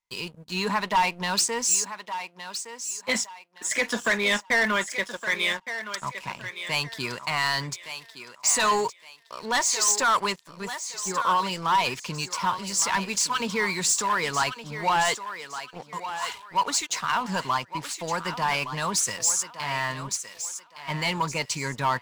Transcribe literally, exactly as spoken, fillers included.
Do you have a diagnosis? Do you have a diagnosis? It's schizophrenia, paranoid schizophrenia. Paranoid okay, schizophrenia. Thank you. And thank you. So let's just start with with your early life. Can you tell? Just I we just want to hear your story. Like what? What was your childhood like before the diagnosis? And and then we'll get to your dark